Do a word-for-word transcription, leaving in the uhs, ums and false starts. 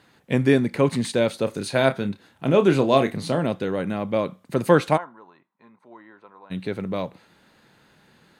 and then the coaching staff stuff that's happened. I know there's a lot of concern out there right now about, for the first time really in four years under Lane Kiffin, about